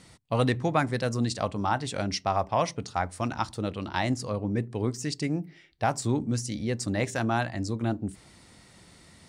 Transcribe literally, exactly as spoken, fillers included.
Eure Depotbank wird also nicht automatisch euren Sparerpauschbetrag von achthunderteins Euro mit berücksichtigen. Dazu müsst ihr ihr zunächst einmal einen sogenannten